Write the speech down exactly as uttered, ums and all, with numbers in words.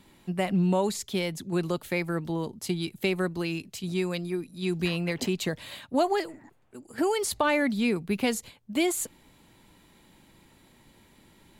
that most kids would look favorable to you, favorably to you and you you being their teacher. What would, who inspired you? Because this